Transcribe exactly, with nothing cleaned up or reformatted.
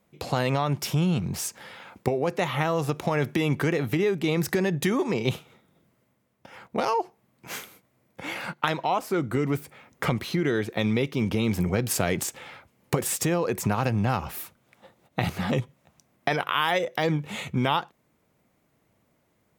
playing on teams. But what the hell is the point of being good at video games gonna do me? Well, I'm also good with computers and making games and websites, but still it's not enough. And I, and I am not